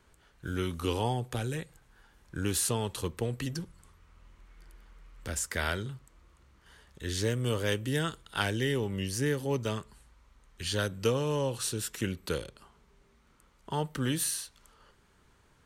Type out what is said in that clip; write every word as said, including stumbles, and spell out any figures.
Le Grand Palais, le Centre Pompidou. Pascal: j'aimerais bien aller au musée Rodin. J'adore ce sculpteur. En plus,